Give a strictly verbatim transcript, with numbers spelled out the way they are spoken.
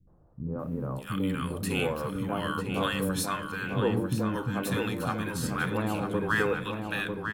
You know, you know, you know, teams who are playing for something, or routinely come in and slap the teams around a little bit.